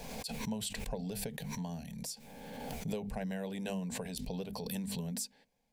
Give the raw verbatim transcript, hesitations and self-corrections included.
most prolific minds. Though primarily known for his political influence,